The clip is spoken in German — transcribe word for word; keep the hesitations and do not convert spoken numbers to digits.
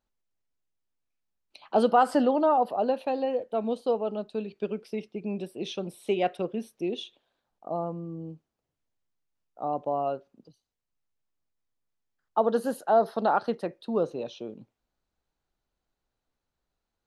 Also Barcelona auf alle Fälle, da musst du aber natürlich berücksichtigen, das ist schon sehr touristisch. Ähm, aber, das, aber das ist äh, von der Architektur sehr schön.